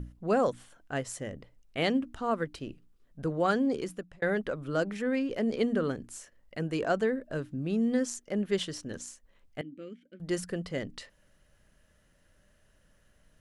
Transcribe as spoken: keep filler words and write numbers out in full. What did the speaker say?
Wealth, I said, and poverty. The one is the parent of luxury and indolence, and the other of meanness and viciousness, and both of discontent.